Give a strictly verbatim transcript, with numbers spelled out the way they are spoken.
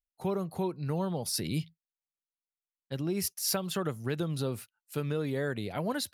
quote unquote normalcy, at least some sort of rhythms of familiarity. I want to